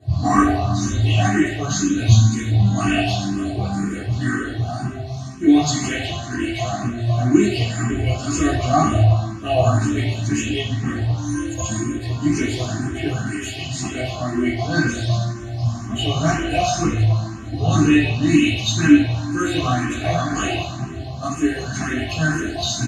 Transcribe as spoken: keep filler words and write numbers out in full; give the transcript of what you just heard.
The average person doesn't get a grasp of what they're clear about. He wants to make it pretty common, and we can because it's our job. All our things to get here to use us on the purification. So that's why we learn it. So that, that's what motivated me to spend first of my entire life up there trying to care for this.